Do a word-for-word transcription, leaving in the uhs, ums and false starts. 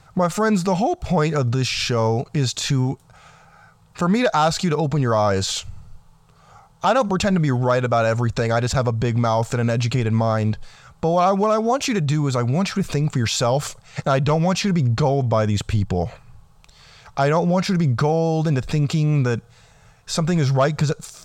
My friends, the whole point of this show is to, for me to ask you to open your eyes. I don't pretend to be right about everything. I just have a big mouth and an educated mind. But what I, what I want you to do is I want you to think for yourself, and I don't want you to be gulled by these people. I don't want you to be gulled into thinking that something is right because it